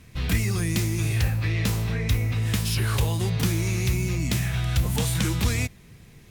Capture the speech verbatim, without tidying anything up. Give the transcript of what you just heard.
Білий чи голубий, возлюби.